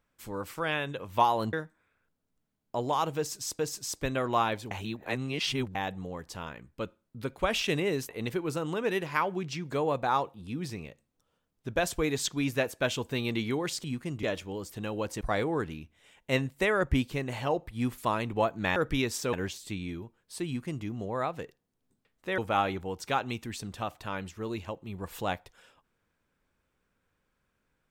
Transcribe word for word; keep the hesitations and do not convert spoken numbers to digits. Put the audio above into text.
for a friend, volunteer. A lot of us sp- spend our lives and issue add more time. But the question is, and if it was unlimited, how would you go about using it? The best way to squeeze that special thing into your you can schedule is to know what's a priority. And therapy can help you find what matters. Therapy is so matters to you, so you can do more of it. Therapy is so valuable. It's gotten me through some tough times, really helped me reflect